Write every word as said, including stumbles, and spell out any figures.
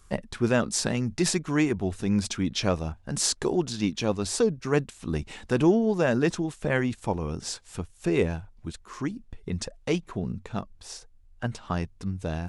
met without saying disagreeable things to each other, and scolded each other so dreadfully that all their little fairy followers, for fear, would creep into acorn cups and hide them there.